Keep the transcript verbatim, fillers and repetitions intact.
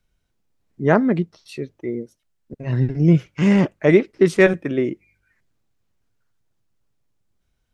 يا عم جبت تيشيرت ايه يا اسطى؟ يعني ليه؟ اجيب تيشيرت ليه؟